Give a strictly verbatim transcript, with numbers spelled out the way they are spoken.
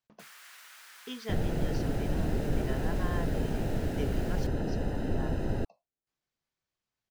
Ella tenía sobrinos de la edad madre debido a su personalidad.